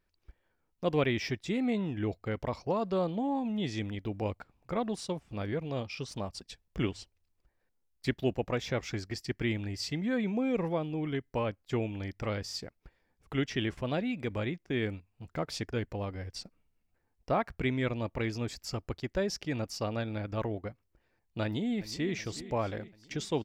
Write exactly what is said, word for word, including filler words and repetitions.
На дворе еще темень, легкая прохлада, но не зимний дубак. Градусов, наверное, шестнадцать плюс. Тепло попрощавшись с гостеприимной семьей, мы рванули по темной трассе. Включили фонари, габариты, как всегда и полагается. Так примерно произносится по-китайски национальная дорога. На ней все еще спали. Часов